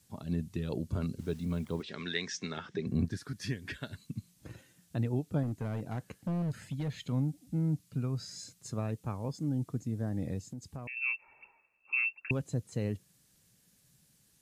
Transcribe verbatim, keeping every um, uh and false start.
eine der Opern, über die man, glaube ich, am längsten nachdenken und diskutieren kann. Eine Oper in drei Akten, vier Stunden plus zwei Pausen, inklusive eine Essenspause. Kurz erzählt,